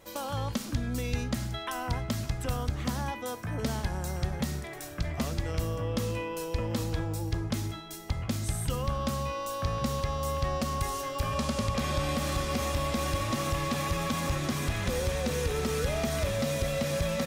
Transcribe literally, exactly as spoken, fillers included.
For me, I don't have a plan. Oh no. So